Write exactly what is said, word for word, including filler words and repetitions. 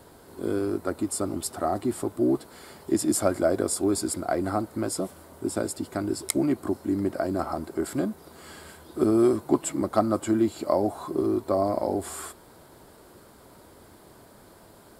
Äh, da geht es dann ums Trageverbot. Es ist halt leider so, es ist ein Einhandmesser. Das heißt, ich kann das ohne Problem mit einer Hand öffnen. Äh, gut, man kann natürlich auch äh, da auf